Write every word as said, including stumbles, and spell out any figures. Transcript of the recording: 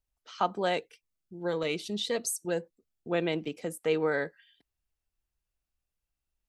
public relationships with women because they were